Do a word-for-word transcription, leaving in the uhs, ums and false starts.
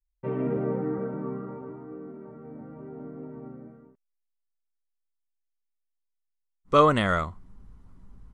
Bow and arrow.